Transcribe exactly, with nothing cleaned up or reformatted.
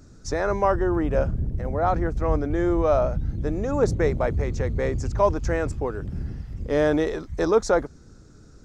Santa Margarita, and we're out here throwing the new, uh, the newest bait by Paycheck Baits. It's called the Transporter, and it, it looks like